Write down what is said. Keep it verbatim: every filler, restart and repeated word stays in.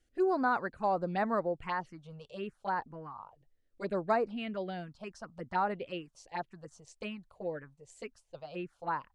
Who will not recall the memorable passage in the A-flat Ballade, where the right hand alone takes up the dotted eighths after the sustained chord of the sixth of A-flat?